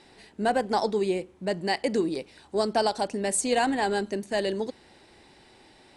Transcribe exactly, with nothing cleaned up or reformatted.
ما بدنا أضوية بدنا أدوية. وانطلقت المسيرة من أمام تمثال المغ